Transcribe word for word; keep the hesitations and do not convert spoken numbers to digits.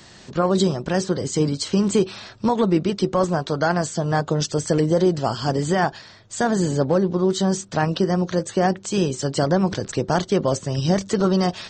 Provođenje presude Sejdić-Finci moglo bi biti poznato danas nakon što se lideri dva ha de zea, Saveza za bolju budućnost, Stranke demokratske akcije i Socijaldemokratske partije Bosne i Hercegovine